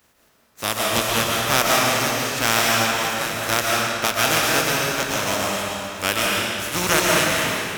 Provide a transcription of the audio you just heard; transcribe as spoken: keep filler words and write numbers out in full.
ولی